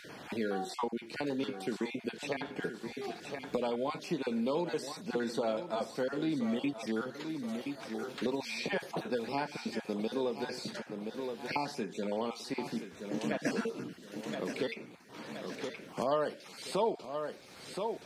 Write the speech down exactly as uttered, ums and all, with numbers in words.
here, and so we kind of need to read the chapter. But I want you to notice there's a, a fairly major, major little shift that happens in the middle of this, in the middle of the passage, and I want to see if you can catch it. Okay. Okay. All right. So. All right. So.